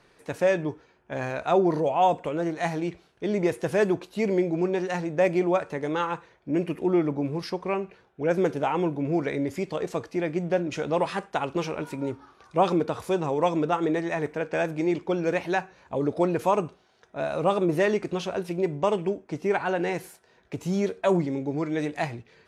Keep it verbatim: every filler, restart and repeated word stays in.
استفادوا او الرعاه بتوع النادي الاهلي اللي بيستفادوا كتير من جمهور النادي الاهلي، ده جه الوقت يا جماعه ان انتوا تقولوا للجمهور شكرا، ولازم تدعموا الجمهور، لان في طائفه كتيره جدا مش هيقدروا حتى على اتناشر ألف جنيه رغم تخفيضها ورغم دعم النادي الاهلي ب تلاتة آلاف جنيه لكل رحله او لكل فرد. رغم ذلك اتناشر ألف جنيه برضو كتير على ناس كتير قوي من جمهور النادي الاهلي.